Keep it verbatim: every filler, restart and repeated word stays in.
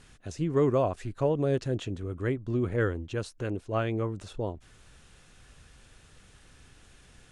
As he rode off, he called my attention to a great blue heron just then flying over the swamp.